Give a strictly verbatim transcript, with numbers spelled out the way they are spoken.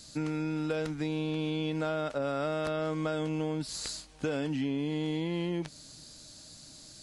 الذين آمنوا استجيبوا